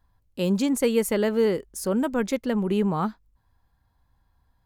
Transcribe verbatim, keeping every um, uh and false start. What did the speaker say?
Engine செய்ய செலவு சொன்ன பட்ஜெட்ல முடியுமா?